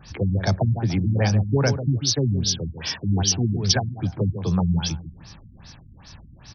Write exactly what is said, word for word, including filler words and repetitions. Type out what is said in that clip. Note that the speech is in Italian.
capace di dare ancora più senso alle sue esatti tutto magiche.